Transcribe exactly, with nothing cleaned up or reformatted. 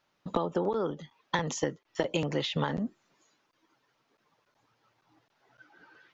"About the world," answered the Englishman.